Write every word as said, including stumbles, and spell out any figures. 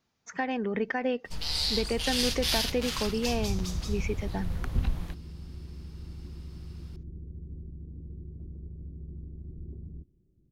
Azkaren lurrikarek betetzen dute tarterik horien bizitzetan.